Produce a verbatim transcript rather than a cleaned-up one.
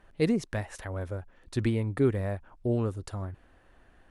It is best, however, to be in good air all of the time.